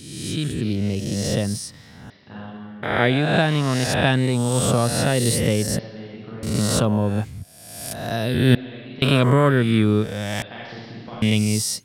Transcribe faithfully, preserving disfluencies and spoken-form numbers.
seems to be making sense. Are you planning on expanding also outside the States in some of uh, taking a broader view? Uh, is